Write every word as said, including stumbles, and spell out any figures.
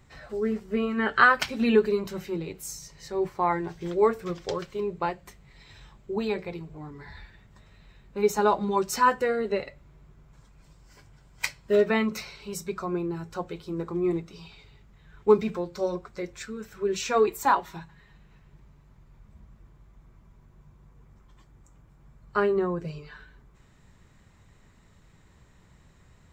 We've been actively looking into affiliates. So far, nothing worth reporting, but we are getting warmer. There is a lot more chatter. The, the event is becoming a topic in the community. When people talk, the truth will show itself. I know, Dana.